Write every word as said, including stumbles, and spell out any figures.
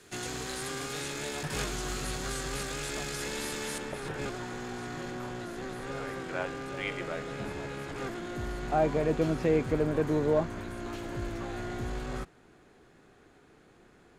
आए गए जो मुझसे एक किलोमीटर दूर हुआ।